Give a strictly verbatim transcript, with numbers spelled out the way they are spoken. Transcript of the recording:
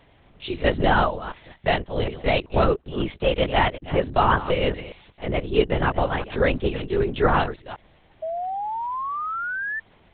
She said no. Then police say, quote, he stated that his boss is, and that he had been up all night drinking and doing drugs.